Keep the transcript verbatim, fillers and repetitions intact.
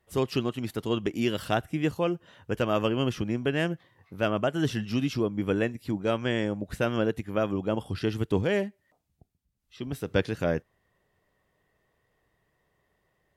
צורות שונות שמסתתרות בעיר אחת כביכול, ואת המעברים המשונים ביניהם, והמבט הזה של ג'ודי שהוא אמביוולנט, כי הוא גם uh, מוקסם ומלא תקווה, אבל הוא גם חושש ותוהה, שוב מספק לך את